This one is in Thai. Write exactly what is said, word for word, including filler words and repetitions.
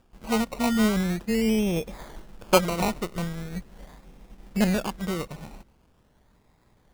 เพราะข้อมูลที่ส่งมาล่าสุดมันมันไม่อัปเดต